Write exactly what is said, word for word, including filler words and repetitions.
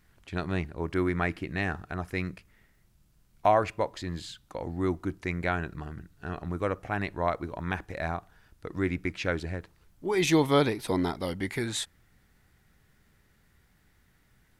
Do you know what I mean? Or do we make it now? And I think Irish boxing's got a real good thing going at the moment. And we've got to plan it right. We've got to map it out. But really big shows ahead. What is your verdict on that, though? Because